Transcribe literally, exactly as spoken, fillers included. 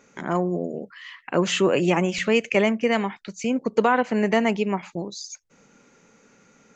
او او شو يعني شويه كلام كده محطوطين، كنت بعرف ان ده نجيب محفوظ.